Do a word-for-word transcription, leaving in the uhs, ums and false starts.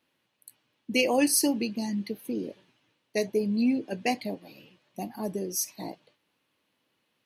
They also began to feel that they knew a better way than others had.